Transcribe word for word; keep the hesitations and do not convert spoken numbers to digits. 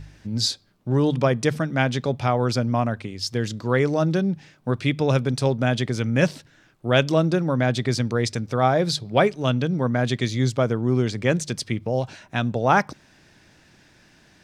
ruled by different magical powers and monarchies. There's Grey London, where people have been told magic is a myth. Red London, where magic is embraced and thrives. White London, where magic is used by the rulers against its people. And Black